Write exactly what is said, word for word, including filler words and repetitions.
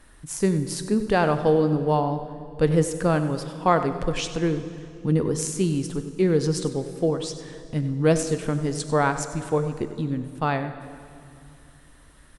soon scooped out a hole in the wall, but his gun was hardly pushed through when it was seized with irresistible force and wrested from his grasp before he could even fire.